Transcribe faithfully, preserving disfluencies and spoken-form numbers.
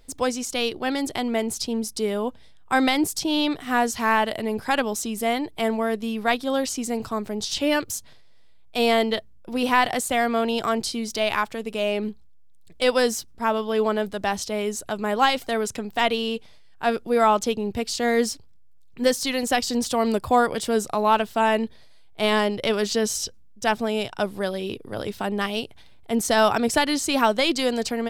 Boise State women's and men's teams do. Our men's team has had an incredible season, and we're the regular season conference champs. And we had a ceremony on Tuesday after the game. It was probably one of the best days of my life. There was confetti. I, we were all taking pictures. The student section stormed the court, which was a lot of fun. And it was just definitely a really, really fun night. And so I'm excited to see how they do in the tournament.